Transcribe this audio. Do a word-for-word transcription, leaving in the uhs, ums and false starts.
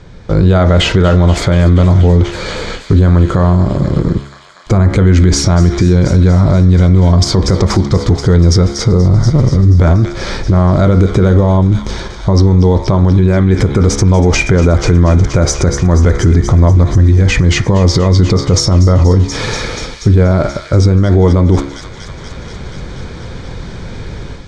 jávás világ van a fejemben, ahol ugye mondjuk a talán kevésbé számít így egy ennyire nuanszok, tehát a futtató környezetben. Én a, eredetileg a, azt gondoltam, hogy ugye említetted ezt a navos példát, hogy majd a tesztek majd beküldik a navnak, meg ilyesmi, és akkor az, az jutott eszembe, hogy ugye ez egy megoldandó